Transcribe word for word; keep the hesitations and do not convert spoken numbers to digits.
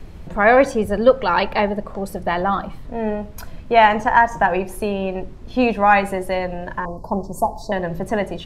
priorities look like over the course of their life. Mm. Yeah, and to add to that, we've seen huge rises in um, contraception and fertility